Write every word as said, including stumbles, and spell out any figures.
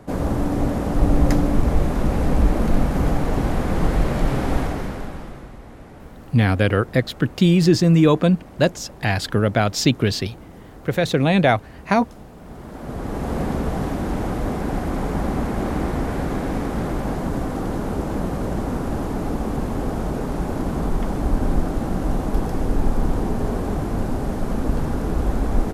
Now that her expertise is in the open, let's ask her about secrecy. Professor Landau, how...